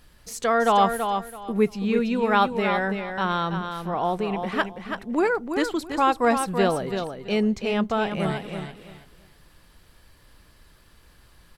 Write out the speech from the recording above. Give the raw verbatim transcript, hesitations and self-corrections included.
Start, Start off, off with you. With you, you were out you there, there um, um, for all the. All how, the how, where, where this was this Progress, was Progress Village, Village in Tampa, in Tampa and, and, and